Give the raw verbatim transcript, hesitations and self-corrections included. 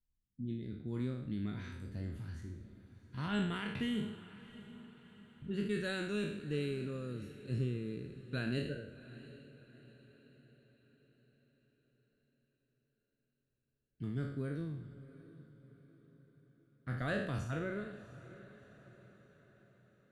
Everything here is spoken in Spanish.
Ni Mercurio, ni Marte. Ah, está bien fácil. ¡Ah, Marte! Pensé que estaba hablando de, de los eh, planetas. No me acuerdo. Acaba de pasar, ¿verdad?